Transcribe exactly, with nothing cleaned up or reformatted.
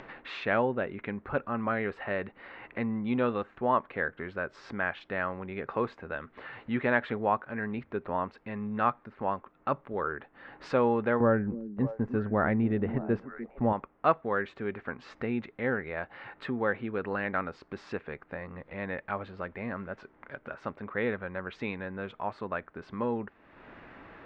shell that you can put on Mario's head, and you know the thwomp characters that smash down when you get close to them. You can actually walk underneath the thwomps and knock the thwomp upward. So there were instances where I needed to hit this thwomp upwards to a different stage area to where he would land on a specific thing, and it, I was just like, damn, that's that's something creative I've never seen. And there's also like this mode